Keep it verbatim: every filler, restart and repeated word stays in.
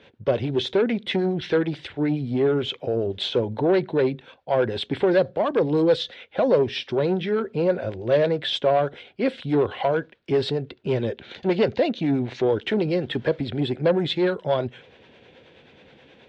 but he was thirty-two, thirty-three years old. So great, great artist. Before that, Barbara Lewis, Hello Stranger, and Atlantic Star, If Your Heart Isn't in It. And again, thank you for tuning in to Pepe's Music Memories here on